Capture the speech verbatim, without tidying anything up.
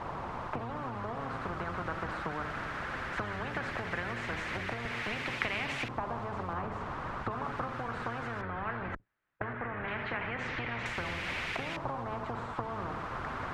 cria um monstro dentro da pessoa. São muitas cobranças, o conflito cresce cada vez mais, toma proporções enormes, compromete a respiração, compromete o sono.